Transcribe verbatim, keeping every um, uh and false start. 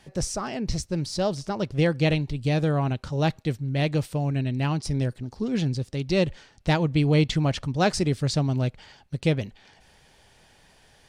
The scientists themselves, it's not like they're getting together on a collective megaphone and announcing their conclusions. If they did, that would be way too much complexity for someone like McKibben.